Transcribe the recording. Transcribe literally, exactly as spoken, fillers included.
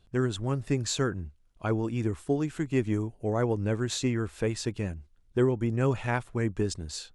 There is one thing certain, I will either fully forgive you or I will never see your face again. There will be no halfway business.